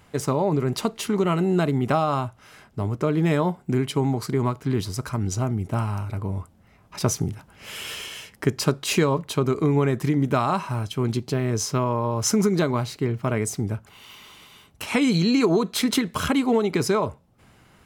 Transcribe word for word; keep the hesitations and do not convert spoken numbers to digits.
그래서 오늘은 첫 출근하는 날입니다. 너무 떨리네요. 늘 좋은 목소리 음악 들려주셔서 감사합니다. 라고 하셨습니다. 그 첫 취업 저도 응원해 드립니다. 아, 좋은 직장에서 승승장구하시길 바라겠습니다. 케이 일이오칠칠팔이공오님께서요.